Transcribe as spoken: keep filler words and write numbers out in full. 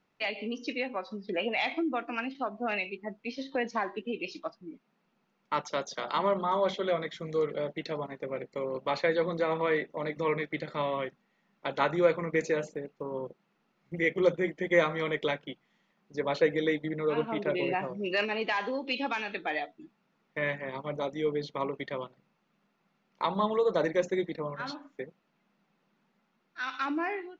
আর কি মিষ্টি পিঠা পছন্দ ছিল, কিন্তু এখন বর্তমানে সব ধরনের পিঠা, বিশেষ করে ঝাল পিঠাই বেশি পছন্দ। আচ্ছা আচ্ছা, আমার মাও আসলে অনেক সুন্দর আহ, পিঠা বানাইতে পারে, তো বাসায় যখন যাওয়া হয় অনেক ধরনের পিঠা খাওয়া হয়। আর দাদিও এখনো বেঁচে আছে, তো এগুলোর দিক থেকে আমি অনেক লাকি যে বাসায় গেলেই বিভিন্ন রকম পিঠা করে আলহামদুলিল্লাহ, খাওয়া। যা- মানে দাদু পিঠা বানাতে পারে আপনি। হ্যাঁ হ্যাঁ, আমার দাদিও বেশ ভালো পিঠা বানায়। আম্মা মূলত দাদির কাছ থেকে পিঠা বানানো আমার শিখছে। আ- আমার